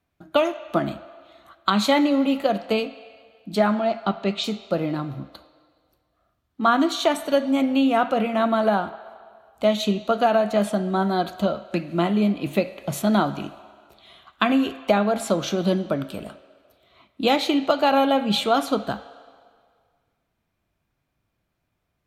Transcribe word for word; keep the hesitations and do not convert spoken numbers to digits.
कळतपणे अशा निवडी करते ज्यामुळे अपेक्षित परिणाम होतो. मानसशास्त्रज्ञांनी या परिणामाला त्या शिल्पकाराच्या सन्मानार्थ पिग्मॅलियन इफेक्ट असं नाव दिलं आणि त्यावर संशोधन पण केलं. या शिल्पकाराला विश्वास होता